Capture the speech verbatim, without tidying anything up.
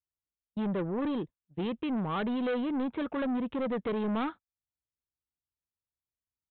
இந்த ஊரில் வீட்டின் மாடியிலேயே நீச்சல் குளம் இருக்கிறது தெரியுமா?